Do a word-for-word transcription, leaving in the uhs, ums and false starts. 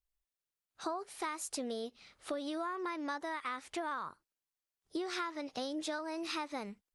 Hold fast to me, for you are my mother after all. You have an angel in heaven.